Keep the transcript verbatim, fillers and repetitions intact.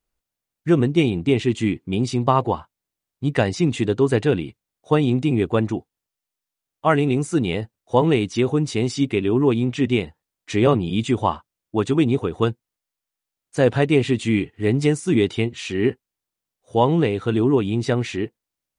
热门电影、电视剧、明星八卦，你感兴趣的都在这里，欢迎订阅关注。二零零四年，黄磊结婚前夕给刘若英致电，只要你一句话，我就为你悔婚。在拍电视剧《人间四月天》时，黄磊和刘若英相识，